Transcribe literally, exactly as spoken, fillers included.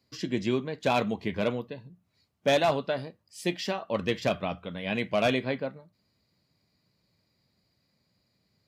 मनुष्य के जीवन में चार मुख्य कर्म होते हैं। पहला होता है शिक्षा और दीक्षा प्राप्त करना, यानी पढ़ाई लिखाई करना।